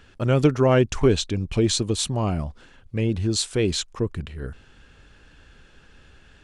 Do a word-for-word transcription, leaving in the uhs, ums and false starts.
Another dry twist in place of a smile made his face crooked here.